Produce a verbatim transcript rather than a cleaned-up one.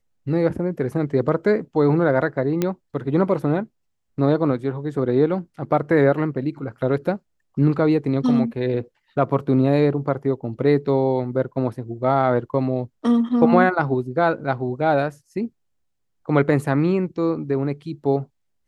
No, es bastante interesante. Y aparte, pues uno le agarra cariño, porque yo en lo personal no había conocido el hockey sobre hielo, aparte de verlo en películas, claro está, nunca había tenido como Mm, que la oportunidad de ver un partido completo, ver cómo se jugaba, ver cómo, cómo ujú. eran las juzga- las jugadas, ¿sí? Como el pensamiento de un equipo.